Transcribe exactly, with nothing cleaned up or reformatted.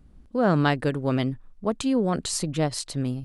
"Well, my good woman, what do you want to suggest to me?"